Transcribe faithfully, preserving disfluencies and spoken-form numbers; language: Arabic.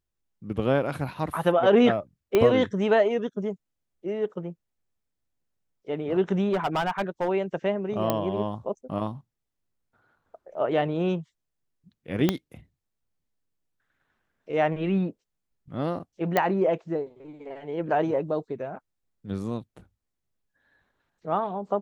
بتغير اخر حرف هتبقى ريق. بيبقى ايه طري. ريق دي بقى؟ ايه ريق دي؟ ايه ريق دي؟ يعني ريق دي معناها حاجه قويه، انت فاهم ريق يعني ايه ريق اه اصلا؟ اه اه. آه، يعني ايه؟ ريق. يعني ريق. اه ابلع ريقك زي، يعني ابلع ريقك بقى وكده. بالظبط. اه اه طب